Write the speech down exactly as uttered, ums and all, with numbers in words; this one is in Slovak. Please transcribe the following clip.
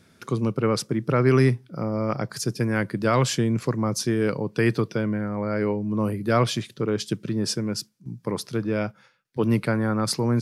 Sme pre vás pripravili. Ak chcete nejaké ďalšie informácie o tejto téme, ale aj o mnohých ďalších, ktoré ešte prinesieme z prostredia podnikania na Slovensku,